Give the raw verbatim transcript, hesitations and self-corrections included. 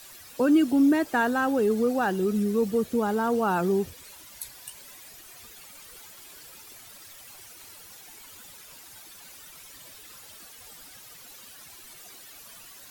Onígun mẹ́ta aláwọ̀ ewé wà lórí róbótó aláwọ̀ aró.